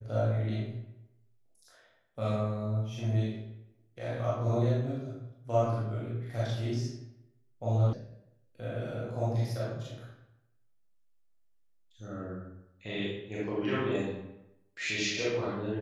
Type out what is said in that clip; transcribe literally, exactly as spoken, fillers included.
Daha ne bileyim. Aa, şimdi yani aklıma gelmiyor da vardır böyle birkaç case. Onlar e, kontekste bakacak. Ha. E, yapabiliyor mu yani? Bir şey çıkacak mı harbiden?